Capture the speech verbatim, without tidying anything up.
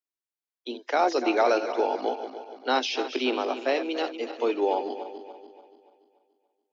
In casa di galantuomo nasce prima la femmina e poi l'uomo.